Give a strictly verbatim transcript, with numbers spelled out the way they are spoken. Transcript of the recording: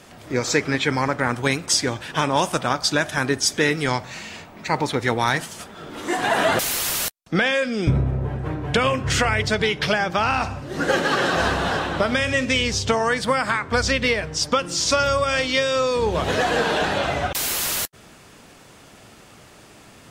Your signature monogrammed winks, your unorthodox left-handed spin, your troubles with your wife. Men, don't try to be clever. The men in these stories were hapless idiots, but so are you.